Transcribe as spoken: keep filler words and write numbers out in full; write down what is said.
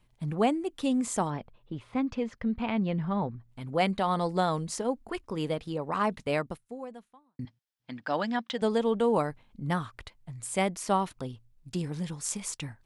And when the king saw it, he sent his companion home, and went on alone so quickly that he arrived there before the fawn. And going up to the little door, knocked and said softly, "Dear little sister,